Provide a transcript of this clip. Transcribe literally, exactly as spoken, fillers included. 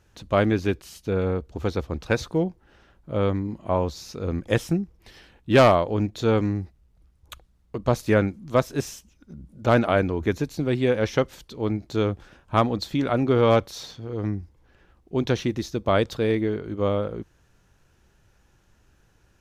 Bei mir sitzt äh, Professor von Tresco ähm, aus ähm, Essen. Ja, und ähm, Bastian, was ist dein Eindruck? Jetzt sitzen wir hier erschöpft und äh, haben uns viel angehört, ähm, unterschiedlichste Beiträge über